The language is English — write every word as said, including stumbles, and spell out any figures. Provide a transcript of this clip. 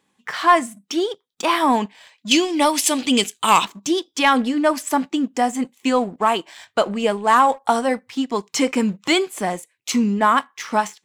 Because deep down, you know something is off. Deep down, you know something doesn't feel right, but we allow other people to convince us to not trust